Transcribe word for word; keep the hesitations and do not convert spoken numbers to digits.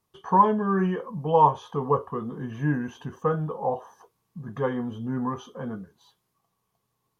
This primary blaster weapon is used to fend off the game's numerous enemies.